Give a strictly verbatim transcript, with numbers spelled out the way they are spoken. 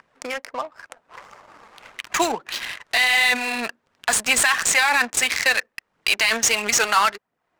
Ja, gemacht. Puh, ähm, also die sechs Jahre haben sicher in dem Sinn wie so eine Art